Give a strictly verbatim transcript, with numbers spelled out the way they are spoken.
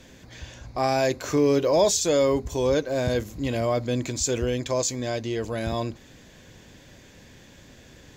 I could also put, uh, you know, I've been considering tossing the idea around